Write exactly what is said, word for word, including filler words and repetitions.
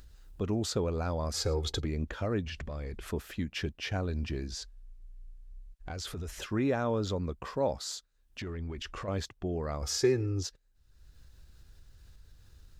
but also allow ourselves to be encouraged by it for future challenges. As for the three hours on the cross, during which Christ bore our sins,